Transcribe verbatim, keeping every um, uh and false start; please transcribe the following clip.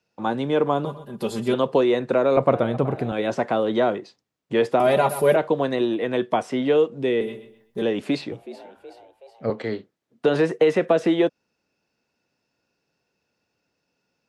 mamá ni mi hermano, entonces yo no podía entrar al apartamento porque no había sacado llaves. Yo estaba era afuera como en el, en el pasillo de, del edificio. Ok. Entonces ese pasillo